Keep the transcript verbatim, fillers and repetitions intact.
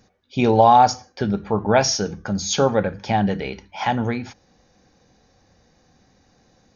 He lost to the Progressive Conservative candidate Henry